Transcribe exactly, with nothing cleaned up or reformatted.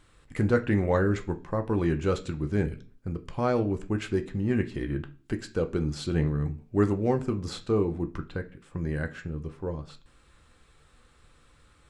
The conducting wires were properly adjusted within it, and the pile with which they communicated fixed up in the sitting room, where the warmth of the stove would protect it from the action of the frost.